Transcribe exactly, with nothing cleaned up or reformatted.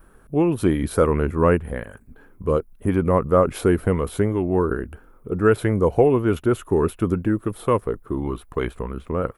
Wolsey sat on his right hand, but he did not vouchsafe him a single word, addressing the whole of his discourse to the Duke of Suffolk, who was placed on his left.